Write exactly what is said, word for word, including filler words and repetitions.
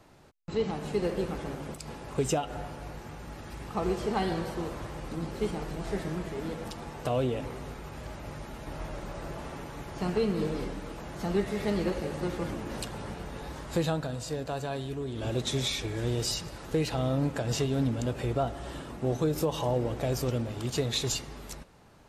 最想去的地方是哪里？回家。考虑其他因素，你最想从事什么职业？导演。想对你，想对支持你的粉丝说什么？非常感谢大家一路以来的支持，也非常感谢有你们的陪伴。我会做好我该做的每一件事情。